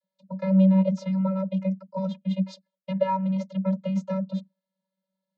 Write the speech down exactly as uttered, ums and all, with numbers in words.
kogemine, et see Jumala abiga ikka koos püsiks ja peaministripartei staatus.